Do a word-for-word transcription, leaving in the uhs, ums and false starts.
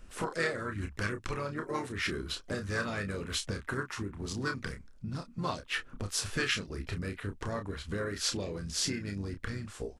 For air, you'd better put on your overshoes. And then I noticed that Gertrude was limping, not much, but sufficiently to make her progress very slow and seemingly painful.